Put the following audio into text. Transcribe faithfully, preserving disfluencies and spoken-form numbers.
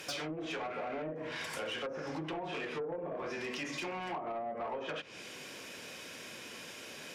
Sur Internet, euh, j'ai passé beaucoup de temps sur les forums à poser des questions, à, à rechercher